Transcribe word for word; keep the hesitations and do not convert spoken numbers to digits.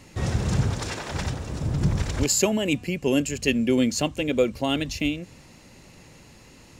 With so many people interested in doing something about climate change,